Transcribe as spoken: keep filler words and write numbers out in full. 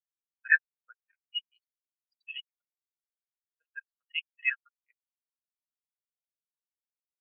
порядке планируемые действия. Рассмотреть вариант ответа.